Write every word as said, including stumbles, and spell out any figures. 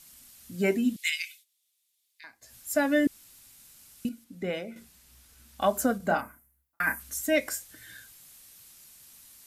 Yedi de at seven, de, alta da at six,